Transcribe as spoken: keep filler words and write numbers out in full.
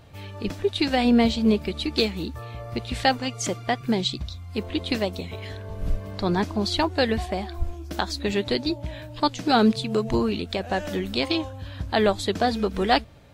Et plus tu vas imaginer que tu guéris, que tu fabriques cette pâte magique, et plus tu vas guérir. Ton inconscient peut le faire. Parce que je te dis, quand tu as un petit bobo, il est capable de le guérir. Alors c'est pas ce bobo-là